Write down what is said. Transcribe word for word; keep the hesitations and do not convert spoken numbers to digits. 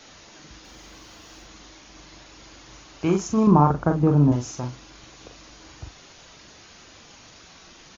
Песни Марка Бернеса.